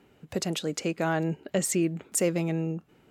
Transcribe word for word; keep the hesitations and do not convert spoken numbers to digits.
potentially take on a seed saving and